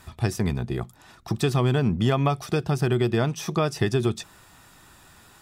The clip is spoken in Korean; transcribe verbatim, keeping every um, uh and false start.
발생했는데요. 국제사회는 미얀마 쿠데타 세력에 대한 추가 제재 조치